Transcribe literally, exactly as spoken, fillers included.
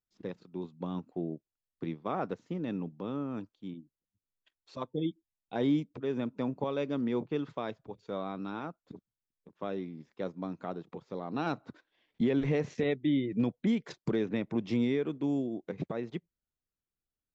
acesso dos bancos privados, assim, né? Nubank. Só que aí, aí, por exemplo, tem um colega meu que ele faz porcelanato, faz que as bancadas de porcelanato, e ele recebe no Pix, por exemplo, o dinheiro do. Ele faz de